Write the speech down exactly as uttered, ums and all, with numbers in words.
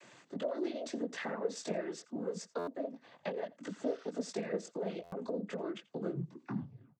The doorway to the tower stairs was open, and at the foot of the stairs lay Uncle George limp.